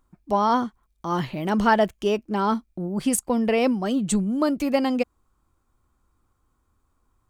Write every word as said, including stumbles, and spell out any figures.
ಅಪ್ಪಾ, ಆ ಹೆಣಭಾರದ್ ಕೇಕ್‌ನ ಊಹಿಸ್ಕೊಂಡ್ರೇ ಮೈ ಜುಮ್ಮಂತಿದೆ ನಂಗೆ.